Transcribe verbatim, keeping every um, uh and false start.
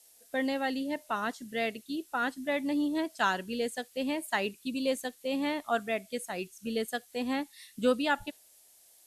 पड़ने वाली है पाँच ब्रेड की। पाँच ब्रेड नहीं है, चार भी ले सकते हैं, साइड की भी ले सकते हैं और ब्रेड के साइड्स भी ले सकते हैं, जो भी आपके